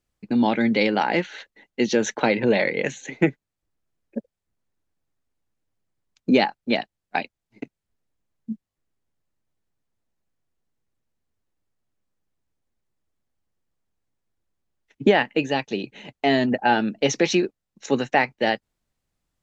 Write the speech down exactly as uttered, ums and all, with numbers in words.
the modern day life is just quite hilarious. Yeah, yeah, right. Yeah, exactly. And um, especially for the fact that